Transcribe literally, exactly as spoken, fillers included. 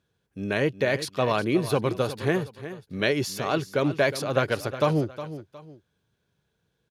نئے ٹیکس قوانین زبردست ہیں! میں اس سال کم ٹیکس ادا کر سکتا ہوں!